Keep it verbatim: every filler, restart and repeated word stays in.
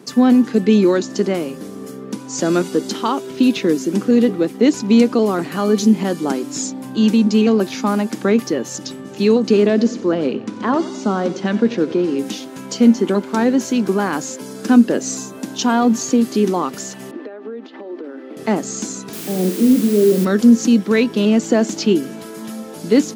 This one could be yours today. Some of the top features included with this vehicle are halogen headlights, E B D electronic brake disc, fuel data display, outside temperature gauge, tinted or privacy glass, compass, child safety locks, beverage holder, S, and E B A emergency brake assist. This